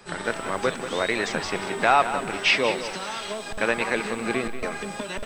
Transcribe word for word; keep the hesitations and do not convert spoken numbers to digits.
Когда-то мы об этом говорили совсем недавно, причем, когда Михаил фон Грюнинген